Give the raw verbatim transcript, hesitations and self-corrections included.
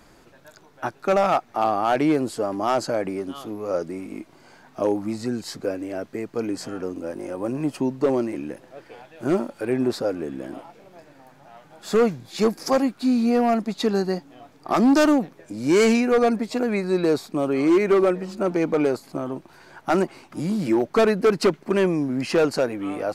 అక్కడ ఆ ఆడియన్స్, ఆ మాస్ ఆడియన్స్, అది ఆ విజిల్స్ కానీ, ఆ పేపర్లు ఇసరడం కానీ అవన్నీ చూద్దామని వెళ్ళాను. రెండు సార్లు వెళ్ళాను. సో ఎవరికి ఏమనిపించలేదే. అందరూ ఏ హీరో కనిపించినా విజిల్ వేస్తున్నారు, ఏ హీరో కనిపించినా పేపర్లు వేస్తున్నారు. అందు ఈ ఒకరిద్దరు చెప్పుకునే విషయాలు సార్ ఇవి.